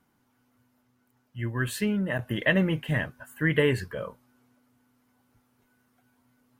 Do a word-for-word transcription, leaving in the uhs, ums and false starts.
You were seen at the enemy camp three days ago.